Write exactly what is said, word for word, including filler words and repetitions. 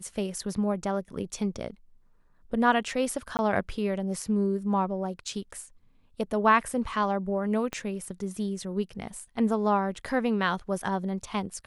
His face was more delicately tinted, but not a trace of color appeared on the smooth, marble-like cheeks. Yet the waxen pallor bore no trace of disease or weakness, and the large, curving mouth was of an intense